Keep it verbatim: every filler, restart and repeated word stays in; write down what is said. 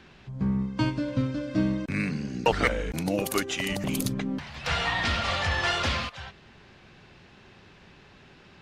Hmm, okay, mon petit Link.